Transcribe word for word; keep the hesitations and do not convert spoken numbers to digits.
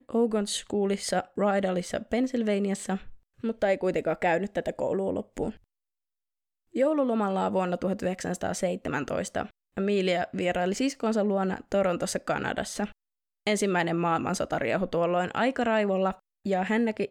Ogons Schoolissa Rydalissa Pennsylvaniassa, mutta ei kuitenkaan käynyt tätä koulua loppuun. Joululomallaan vuonna tuhatyhdeksänsataaseitsemäntoista Amelia vieraili siskonsa luona Torontossa Kanadassa. Ensimmäinen maailmansota riehui tuolloin aika raivolla, ja hän näki